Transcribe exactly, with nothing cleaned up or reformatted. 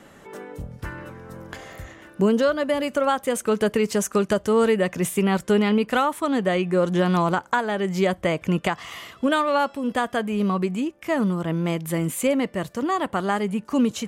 Buongiorno e ben ritrovati ascoltatrici e ascoltatori, da Cristina Artoni al microfono e da Igor Gianola alla regia tecnica. Una nuova puntata di Moby Dick, un'ora e mezza insieme per tornare a parlare di comicità